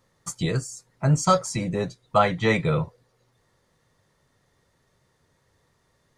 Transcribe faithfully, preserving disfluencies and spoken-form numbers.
Eustathius and succeeded by Jago.